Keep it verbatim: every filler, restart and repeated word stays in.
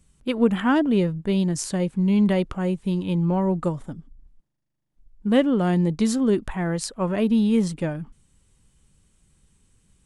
It would hardly have been a safe noonday plaything in moral Gotham, let alone the dissolute Paris of eighty years ago.